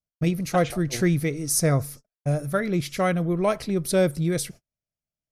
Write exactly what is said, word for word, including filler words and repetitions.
may even try to retrieve it itself. Uh, at the very least, China will likely observe the U S